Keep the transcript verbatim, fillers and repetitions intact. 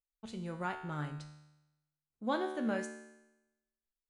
Not in your right mind. One of the most